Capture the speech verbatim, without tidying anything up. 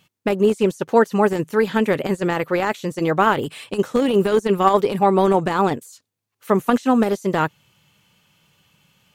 Magnesium supports more than three hundred enzymatic reactions in your body, including those involved in hormonal balance. From Functional Medicine Doc.